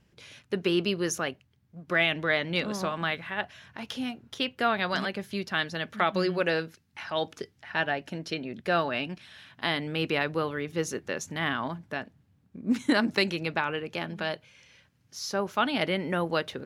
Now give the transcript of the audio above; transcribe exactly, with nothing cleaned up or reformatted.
the baby was like brand, brand new. Oh. So I'm like, I can't keep going. I went like a few times, and it probably mm-hmm. would have helped had I continued going. And maybe I will revisit this now that I'm thinking about it again. But so funny. I didn't know what to